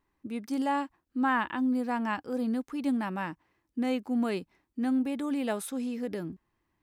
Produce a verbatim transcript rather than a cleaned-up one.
बिब्दिला मा आंनि राङा ओरैनो फैदों नामा नै गुमै नों बे दलिलाव सही होदों.